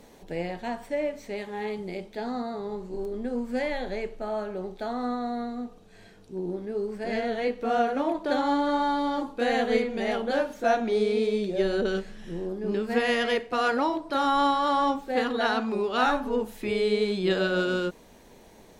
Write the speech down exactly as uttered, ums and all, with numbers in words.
Père a fait faire un étang, vous nous verrez pas longtemps. Vous nous verrez pas longtemps, père et mère de famille. Vous nous verrez pas longtemps, faire l'amour à vos filles.